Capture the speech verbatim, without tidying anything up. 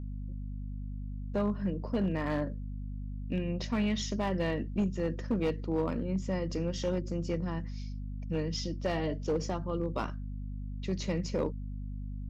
都很困难。嗯，创业失败的例子特别多，因为现在整个社会经济它可能是在走下坡路吧，就全球